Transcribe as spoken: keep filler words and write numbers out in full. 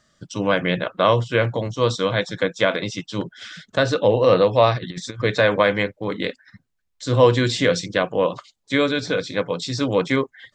住外面的。然后虽然工作的时候还是跟家人一起住，但是偶尔的话也是会在外面过夜。之后就去了新加坡了，最后就去了新加坡。其实我就